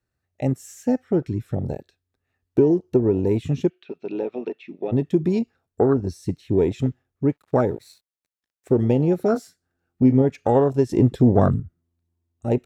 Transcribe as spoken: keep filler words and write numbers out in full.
And separately from that, build the relationship to the level that you want it to be or the situation requires. For many of us, we merge all of this into one. I